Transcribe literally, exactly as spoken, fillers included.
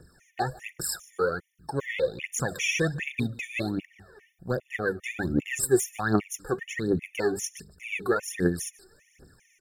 Atmosphere, gray, psychotic, wet air, this violence perpetuated against aggressors.